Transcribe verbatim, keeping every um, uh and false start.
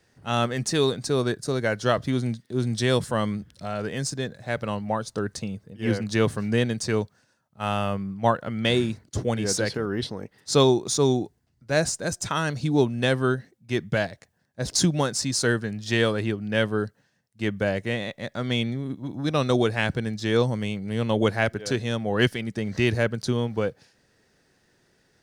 um, until until the, until it got dropped. He was in he was in jail from uh, the incident happened on March thirteenth, and yeah. he was in jail from then until um, March uh, May twenty-second. Yeah, just here recently. So so that's that's time he will never get back. That's two months he served in jail that he'll never get back. And, and, I mean, we don't know what happened in jail. I mean, we don't know what happened yeah. to him or if anything did happen to him, but